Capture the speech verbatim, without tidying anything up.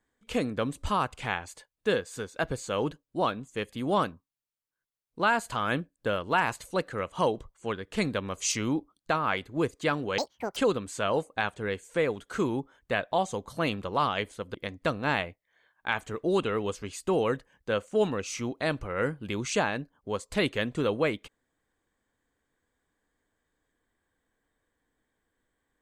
Kingdoms Podcast. This is episode one fifty-one. Last time, the last flicker of hope for the Kingdom of Shu died with Jiang Wei, killed himself after a failed coup that also claimed the lives of the and Deng Ai. After order was restored, the former Shu emperor Liu Shan was taken to the Wei